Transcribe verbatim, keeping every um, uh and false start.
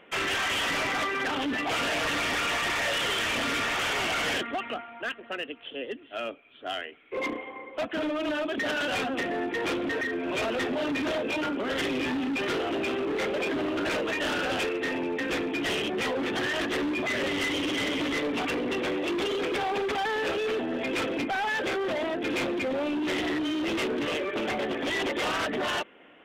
Not in front of the kids. Oh, sorry.